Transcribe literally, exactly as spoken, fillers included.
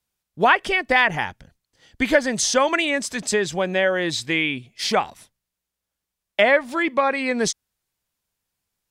Why can't that happen? Because in so many instances when there is the shove, everybody in the